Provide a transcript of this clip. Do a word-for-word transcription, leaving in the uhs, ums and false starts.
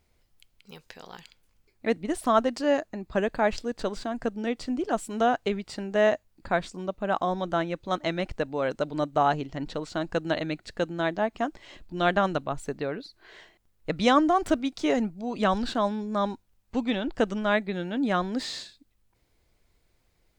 yapıyorlar. Evet, bir de sadece hani para karşılığı çalışan kadınlar için değil, aslında ev içinde karşılığında para almadan yapılan emek de bu arada buna dahil. Hani çalışan kadınlar, emekçi kadınlar derken bunlardan da bahsediyoruz. Ya bir yandan tabii ki hani bu yanlış anlam, bugünün Kadınlar Günü'nün yanlış